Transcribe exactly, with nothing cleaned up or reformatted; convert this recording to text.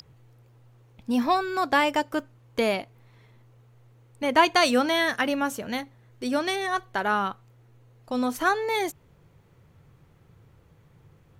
日本の大学ってで大体よねんありますよね。でよねんあったらこのさんねん